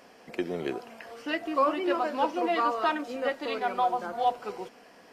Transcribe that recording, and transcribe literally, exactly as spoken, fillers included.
един лидер. След изборите възможно ли е да станем свидетели на нова сглобка, господин?